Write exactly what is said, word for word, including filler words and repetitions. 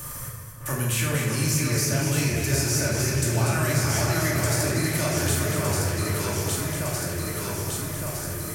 From ensuring easy assembly and disassembly to honoring highly requested new colors for